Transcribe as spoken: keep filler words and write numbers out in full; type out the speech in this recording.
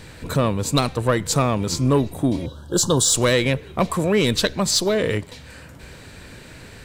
Come, it's not the right time. It's no cool. It's no swagging. I'm Korean. Check my swag.